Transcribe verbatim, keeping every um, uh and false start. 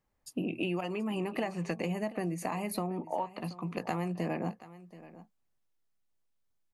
Sí, igual me imagino que las estrategias de aprendizaje son otras completamente, ¿verdad?